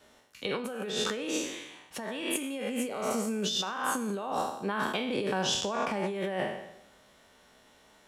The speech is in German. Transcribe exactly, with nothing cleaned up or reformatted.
In unserem Gespräch verrät sie mir, wie sie aus diesem schwarzen Loch nach Ende ihrer Sportkarriere